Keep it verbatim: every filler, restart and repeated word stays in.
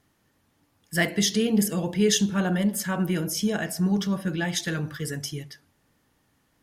Seit Bestehen des Europäischen Parlaments haben wir uns hier als Motor für Gleichstellung präsentiert.